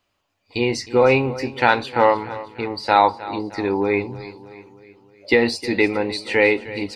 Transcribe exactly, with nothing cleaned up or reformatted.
He's going to transform himself into the wind, just to demonstrate his